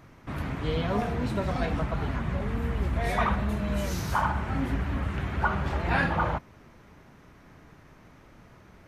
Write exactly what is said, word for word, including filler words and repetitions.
Ya wis bakal pakai-pakai aku.